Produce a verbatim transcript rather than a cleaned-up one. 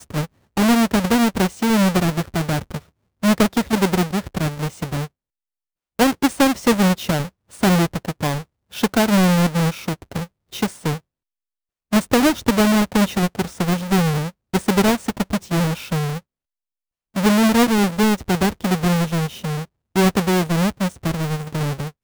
детства она никогда не просила ни дорогих подарков, ни каких-либо других трат для себя. Он и сам все замечал, сам ей покупал шикарную модную шубку, часы. Настоял, чтобы она окончила курсы вождения и собирался купить ей машину. Ему нравилось делать подарки любимой женщине, и это было заметно с первого взгляда.